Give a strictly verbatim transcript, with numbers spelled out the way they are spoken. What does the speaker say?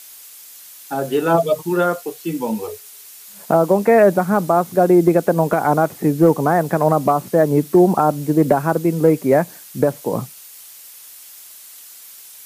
जिला बांकुड़ा पश्चिम बंग गंके जहाँ बस गाड़ी इदी कते नोंका आनाट सिरजो कना एनखान ओना बस रे नितुम आर जुदी डाहार बिन लई किया बेस को